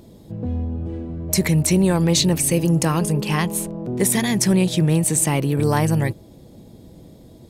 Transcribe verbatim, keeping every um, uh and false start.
To continue our mission of saving dogs and cats, the San Antonio Humane Society relies on our